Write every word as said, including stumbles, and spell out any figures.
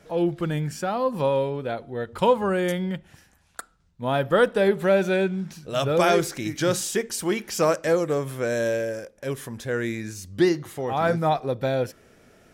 opening salvo that we're covering my birthday present. Lebowski, just six weeks out of uh, out from Terry's big fortieth. I'm not Lebowski.